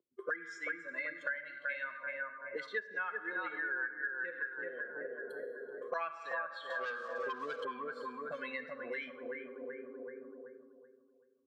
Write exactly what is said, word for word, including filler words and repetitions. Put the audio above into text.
preseason and training camp. It's just not really your typical process for the rookie coming into the league.